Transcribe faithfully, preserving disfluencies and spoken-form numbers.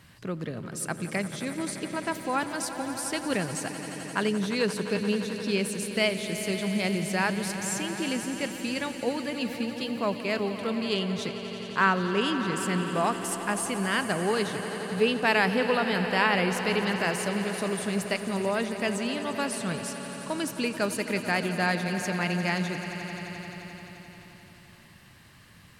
Programas, aplicativos e plataformas com segurança. Além disso, permite que esses testes sejam realizados sem que eles interfiram ou danifiquem qualquer outro ambiente. A Lei de Sandbox, assinada hoje, vem para regulamentar a experimentação de soluções tecnológicas e inovações, como explica o secretário da Agência Maringá de